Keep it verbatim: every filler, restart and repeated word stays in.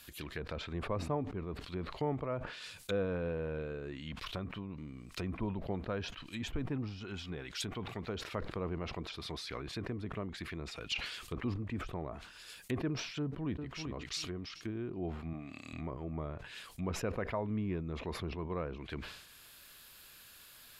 aquilo que é a taxa de inflação, perda de poder de compra uh, e, portanto, tem todo o contexto, isto em termos genéricos, tem todo o contexto, de facto, para haver mais contestação social. Isto em termos económicos e financeiros. Portanto, os motivos estão lá. Em termos políticos, nós percebemos que houve uma, uma, uma certa acalmia nas relações laborais, um tempo